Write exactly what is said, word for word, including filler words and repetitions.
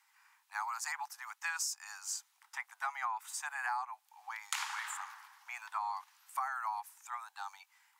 Now what I was able to do with this is take the dummy off, set it out away, away from me and the dog, fire it off, throw the dummy,